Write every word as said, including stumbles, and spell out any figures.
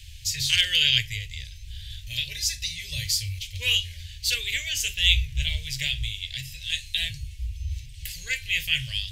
I really like the idea. Uh, uh, what is it that you like so much about well, the idea? So here was the thing that always got me. I, th- I, I correct me if I'm wrong.